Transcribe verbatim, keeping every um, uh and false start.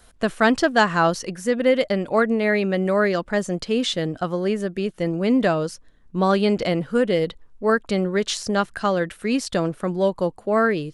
The front of the house exhibited an ordinary manorial presentation of Elizabethan windows, mullioned and hooded, worked in rich snuff-colored freestone from local quarries.